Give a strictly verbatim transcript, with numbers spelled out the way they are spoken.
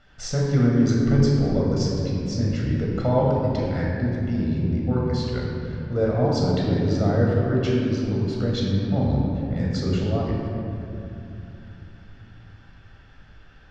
Secular music principle of the sixteenth century that called into active being the orchestra led also to a desire for richer musical expression in home and social life.